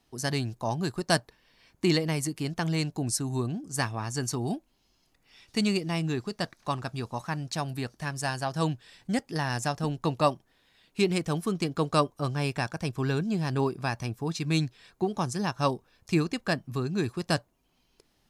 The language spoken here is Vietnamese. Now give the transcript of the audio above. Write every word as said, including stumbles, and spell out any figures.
gia đình có người khuyết tật. Tỷ lệ này dự kiến tăng lên cùng xu hướng già hóa dân số. Thế nhưng hiện nay người khuyết tật còn gặp nhiều khó khăn trong việc tham gia giao thông, nhất là giao thông công cộng. Hiện hệ thống phương tiện công cộng ở ngay cả các thành phố lớn như Hà Nội và thành phố Hồ Chí Minh cũng còn rất lạc hậu, thiếu tiếp cận với người khuyết tật.